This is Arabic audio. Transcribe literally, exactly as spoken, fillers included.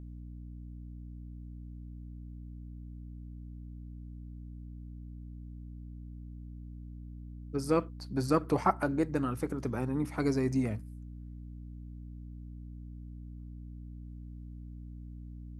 بالظبط بالظبط، وحقك جدا على فكرة تبقى اناني في حاجة زي دي يعني.